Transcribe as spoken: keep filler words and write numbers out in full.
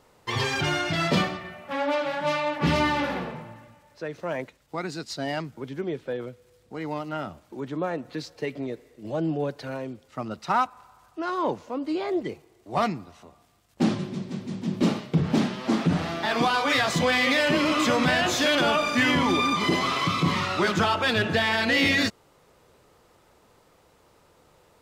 Say, Frank. What is it, Sam? Would you do me a favor? What do you want now? Would you mind just taking it one more time? From the top? No, from the ending. Wonderful. And while we are swinging, to mention a few, we'll drop into Danny's.